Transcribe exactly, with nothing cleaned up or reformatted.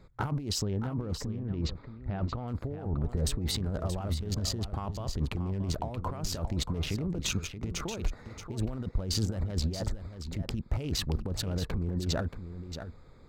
Obviously, a number of communities have gone forward with this. We've seen a, a lot of businesses pop up in communities all across Southeast Michigan, but Detroit is one of the places that has yet to keep pace with what some other communities are